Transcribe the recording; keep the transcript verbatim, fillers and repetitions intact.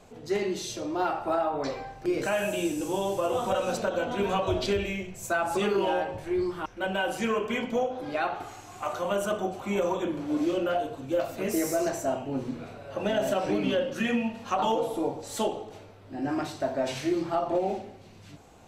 Jerry Shoma kwawe. Yes. Kandi nibo barukora Master Dream Hub Jelly Zero Dream Hub na na Zero Pimple. Yep. Akabaza kukwiyaho emburiona ekugira face. Yabana sabuni. Hamwe na sabuni ya Dream Hub soap. Na namashitaga Dream Hub